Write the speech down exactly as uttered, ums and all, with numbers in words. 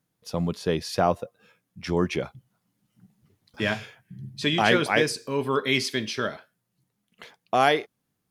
some would say South Georgia. Yeah. So you chose I, this I, over Ace Ventura. I